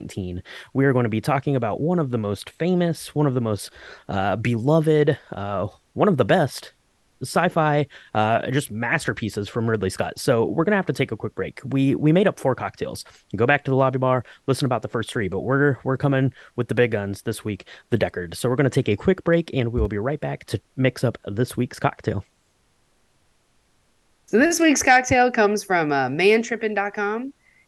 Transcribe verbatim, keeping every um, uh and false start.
We are going to be talking about one of the most famous, one of the most uh, beloved, uh, one of the best sci-fi uh, just masterpieces from Ridley Scott. So we're going to have to take a quick break. We we made up four cocktails. Go back to the lobby bar, listen about the first three, but we're we're coming with the big guns this week, the Deckard. So we're going to take a quick break, and we will be right back to mix up this week's cocktail. So this week's cocktail comes from uh, man trippin dot com.